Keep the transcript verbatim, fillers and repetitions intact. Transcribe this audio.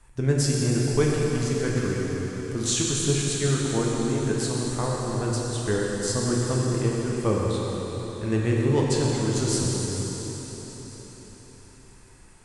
The men seek gained a quick and easy victory, but the superstitious Iroquois believed that some powerful invincible spirit would suddenly come to the aid of their foes, and they made little attempt to resist them.